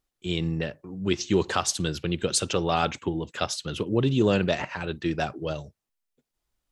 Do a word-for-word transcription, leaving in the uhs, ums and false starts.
in with your customers when you've got such a large pool of customers? What, what did you learn about how to do that well?